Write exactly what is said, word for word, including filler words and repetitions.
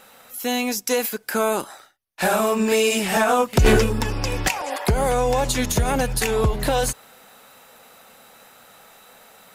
Things difficult. Help me help you. Girl, what you tryna do? Cause